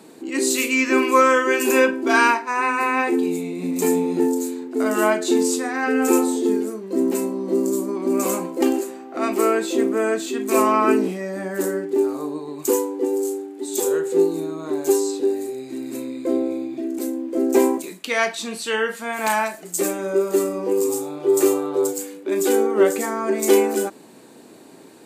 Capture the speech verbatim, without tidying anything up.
You see them were in the baggage. I write yourselves too. A bushy, bushy blonde hair though, surfing U S A. You catch him surfing at the Ventura County.